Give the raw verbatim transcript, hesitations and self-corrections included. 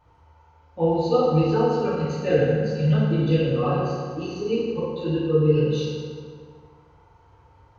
Also, results from experiments cannot be generalized easily put to the population.